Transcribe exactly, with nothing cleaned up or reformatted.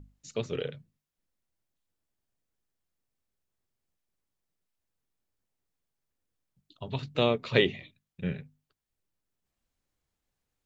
ですか、それ。アバター改変。うん。